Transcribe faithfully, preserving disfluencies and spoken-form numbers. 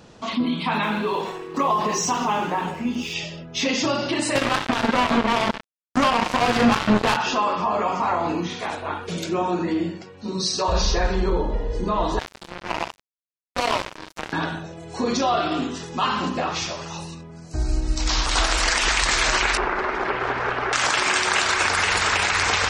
میکنند و راه سفر در پیش. چه شد که ثروتمندان ما راههای محمود افشارها را فراموش کردند؟ ایران دوست داشتنی و نازنین کجایید محمود افشارها؟